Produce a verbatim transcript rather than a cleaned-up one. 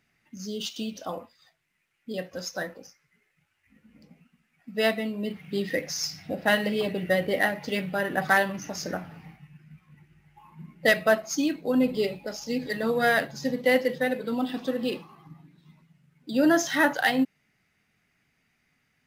Sie steht auf. هي بتستيقظ. Verben mit Präfix. الأفعال اللي هي بالبادئة تريبر الأفعال المنفصلة. طيب بتسيب ونجي التصريف اللي هو التصريف التالت الفعل بدون ما نحط له جي. يونس hat ein